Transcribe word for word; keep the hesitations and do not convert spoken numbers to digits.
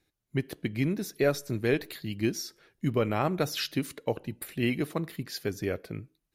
Mit Beginn des Ersten Weltkrieges übernahm das Stift auch die Pflege von Kriegsversehrten.